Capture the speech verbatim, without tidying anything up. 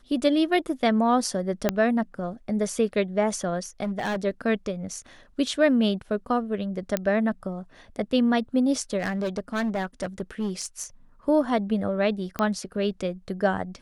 He delivered to them also the tabernacle, and the sacred vessels, and the other curtains, which were made for covering the tabernacle, that they might minister under the conduct of the priests, who had been already consecrated to God.